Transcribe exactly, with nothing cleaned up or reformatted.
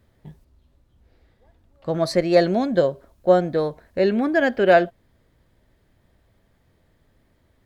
¿Cómo sería el mundo cuando el mundo natural